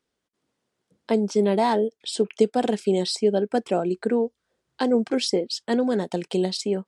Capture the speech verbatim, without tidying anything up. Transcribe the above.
En general s'obté per refinació del petroli cru en un procés anomenat alquilació.